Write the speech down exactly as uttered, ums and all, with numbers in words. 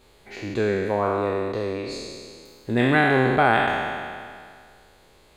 can do by the L E Ds, and then round on the back